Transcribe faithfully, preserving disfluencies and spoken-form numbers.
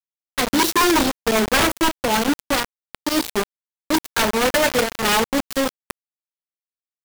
Additionally, there was a point classification which awarded a value to